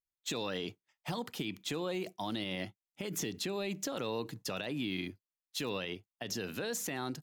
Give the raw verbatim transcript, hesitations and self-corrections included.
Joy. Help keep Joy on air. Head to joy dot org dot a u. Joy, a diverse sound